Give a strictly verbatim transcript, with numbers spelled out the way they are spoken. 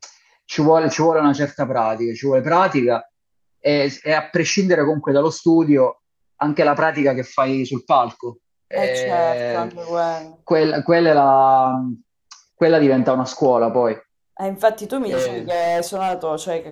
ci vuole, ci vuole una certa pratica, ci vuole pratica e, e a prescindere comunque dallo studio, anche la pratica che fai sul palco. Eh, certo, anche quello. Quella, quella, è la, quella diventa una scuola poi. Eh, infatti tu mi dicevi Eh, che hai suonato, cioè che